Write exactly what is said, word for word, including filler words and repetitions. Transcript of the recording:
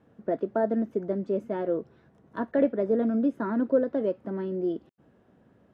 ప్రతిపాదనను సిద్ధం చేశారు. అక్కడి ప్రజల నుండి సానుకూలత వ్యక్తమైంది.